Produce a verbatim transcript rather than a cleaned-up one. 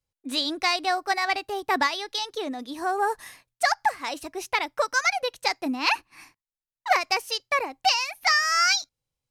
人海で行われていたバイオ研究の技法をちょっと拝借したらここまでできちゃってね。私ったら天才。